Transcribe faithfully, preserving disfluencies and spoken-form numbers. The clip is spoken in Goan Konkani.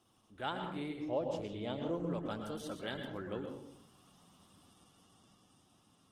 गानगे हो झेलियांगरोंग लोकांचो सगळ्यांत व्हडलो उत्सव.